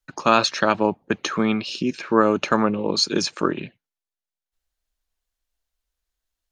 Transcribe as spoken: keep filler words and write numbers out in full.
First-class travel between Heathrow terminals is free.